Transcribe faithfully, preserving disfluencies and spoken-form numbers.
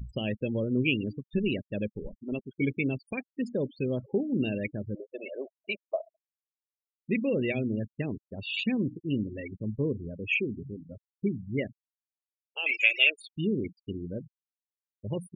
sajten var det nog ingen som tvekade på. Men att det skulle finnas faktiska observationer är kanske lite mer otippat. Vi börjar med ett ganska känt inlägg som började tjugohundratio. Användaren Spirit skriver: Jag har